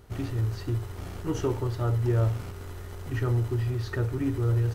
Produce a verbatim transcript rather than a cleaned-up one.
tutti i sensi. Non so cosa abbia, diciamo così, scaturito la reazione.